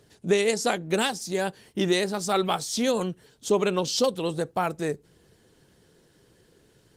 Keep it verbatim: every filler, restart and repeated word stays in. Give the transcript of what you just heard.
de esa gracia y de esa salvación sobre nosotros de parte